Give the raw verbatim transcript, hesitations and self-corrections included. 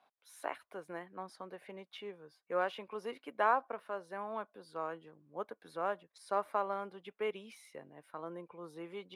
certas, né, não são definitivas. Eu acho inclusive que dá para fazer um episódio, um outro episódio, só falando de perícia, né, falando inclusive de